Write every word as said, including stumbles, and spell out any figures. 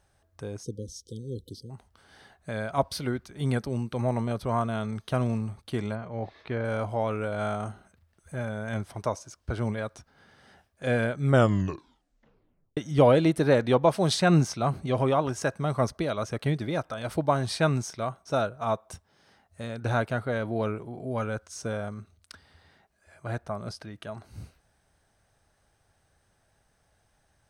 Sebastian Åkesson. Eh, absolut, inget ont om honom. Jag tror han är en kanonkille och eh, har eh, en fantastisk personlighet. Eh, men jag är lite rädd. Jag bara får en känsla. Jag har ju aldrig sett människan spela så jag kan ju inte veta. Jag får bara en känsla så här, att eh, det här kanske är vår årets eh, vad heter han, Österrikan?